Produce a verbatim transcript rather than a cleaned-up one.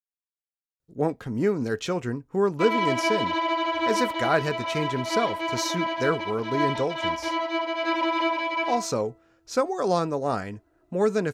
won't commune their children who are living in sin, as if God had to change himself to suit their worldly indulgence. Also, somewhere along the line, more than a